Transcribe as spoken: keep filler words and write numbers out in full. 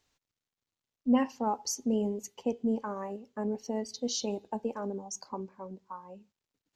Nephrops means "kidney eye" and refers to the shape of the animal's compound eye.